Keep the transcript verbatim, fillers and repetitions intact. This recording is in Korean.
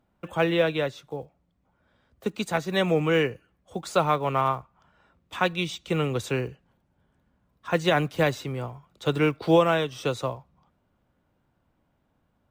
관리하게 하시고 특히 자신의 몸을 혹사하거나 파괴시키는 것을 하지 않게 하시며 저들을 구원하여 주셔서